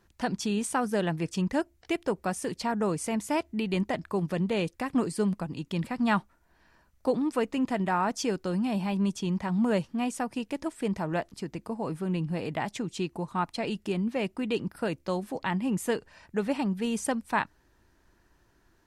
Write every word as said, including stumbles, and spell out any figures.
Thậm chí sau giờ làm việc chính thức, tiếp tục có sự trao đổi xem xét đi đến tận cùng vấn đề các nội dung còn ý kiến khác nhau. Cũng với tinh thần đó, chiều tối ngày hai mươi chín tháng mười, ngay sau khi kết thúc phiên thảo luận, Chủ tịch Quốc hội Vương Đình Huệ đã chủ trì cuộc họp cho ý kiến về quy định khởi tố vụ án hình sự đối với hành vi xâm phạm